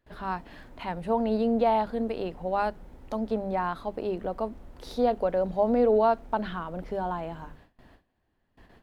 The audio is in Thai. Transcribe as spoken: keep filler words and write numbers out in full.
ค่ะแถมช่วงนี้ยิ่งแย่ขึ้นไปอีกเพราะว่าต้องกินยาเข้าไปอีกแล้วก็เครียดกว่าเดิมเพราะไม่รู้ว่าปัญหามันคืออะไรอะค่ะ